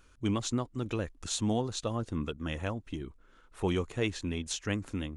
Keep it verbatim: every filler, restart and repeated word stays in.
We must not neglect the smallest item that may help you, for your case needs strengthening.